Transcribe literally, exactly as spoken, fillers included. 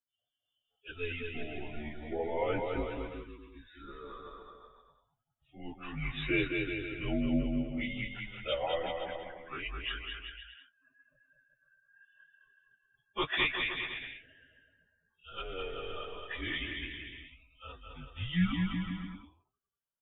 Enabled equalizer is uh, for preset low beat start range. Okay. Uh, okay. And the view.